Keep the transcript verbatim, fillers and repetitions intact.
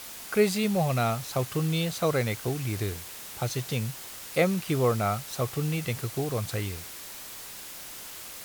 Crazy महना सावथुननि सावरायनायखौ लिरो, फारसेथिं एम. घिबरना सावथुननि देंखोखौ रनसायो।